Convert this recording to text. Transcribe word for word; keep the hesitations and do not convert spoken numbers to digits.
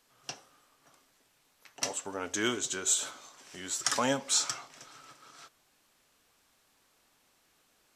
All we're going to do is just use the clamps